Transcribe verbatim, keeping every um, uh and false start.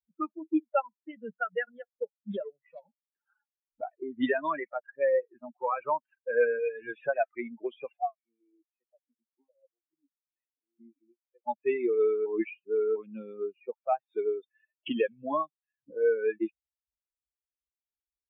Que faut-il penser de sa dernière sortie à Longchamp? Bah, évidemment, elle n'est pas très encourageante. Euh, le cheval a pris une grosse surcharge. Il est présenté euh, sur une surface euh, qu'il aime moins. Euh, les